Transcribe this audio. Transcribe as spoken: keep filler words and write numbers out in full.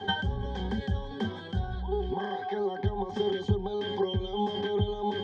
Que en la cama se resuelve el problema, pero el amor